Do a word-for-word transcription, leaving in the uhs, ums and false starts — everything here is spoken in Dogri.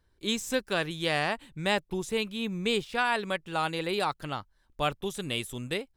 इस करियै में तुसें गी म्हेशा हैलमट लाने लेई आखनां पर तुस नेईं सुनदे।